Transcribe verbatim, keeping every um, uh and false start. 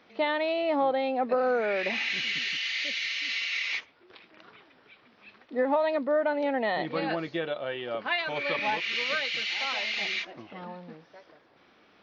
County holding a bird. You're holding a bird on the internet. Anybody yes. want to get a, a uh, close-up look? Right,